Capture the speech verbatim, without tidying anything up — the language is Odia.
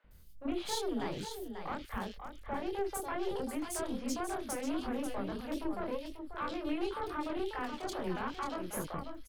ମିଶନ ଲାଇଫ ଅର୍ଥାତ୍ ପରିବେଶ ପାଇଁ ଉଦ୍ଦିଷ୍ଟ ଜୀବନ ଶୈଳୀ ଭଳି ପଦକ୍ଷେପ ଉପରେ ଆମେ ମିଳିତ ଭାବରେ କାର୍ଯ୍ୟ କରିବା ଆବଶ୍ୟକ।